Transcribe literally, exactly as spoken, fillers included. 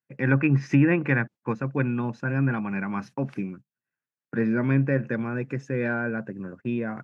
es lo que incide en que las cosas pues no salgan de la manera más óptima. Precisamente el tema de que sea la tecnología